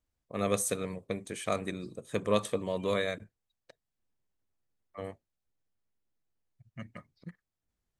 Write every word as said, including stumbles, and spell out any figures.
وانا بس اللي ما كنتش عندي الخبرات في الموضوع يعني. اه.